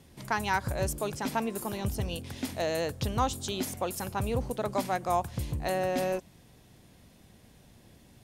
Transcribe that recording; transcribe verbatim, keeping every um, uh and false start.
W spotkaniach z policjantami wykonującymi czynności, z policjantami ruchu drogowego.